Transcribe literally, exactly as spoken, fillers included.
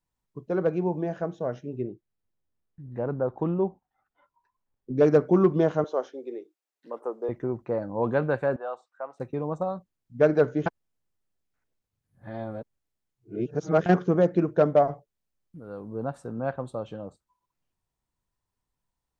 كنت انا بجيبه ب مية وخمسة وعشرين جنيه. الجردل كله؟ الجردل كله ب مية وخمسة وعشرين جنيه. بطل ده كيلو بكام؟ هو الجردل فيها دي اصلا خمسة كيلو مثلا؟ الجردل فيه آه بس ما انا كنت ببيع الكيلو بكام بقى؟ بنفس ال مية وخمسة وعشرين اصلا.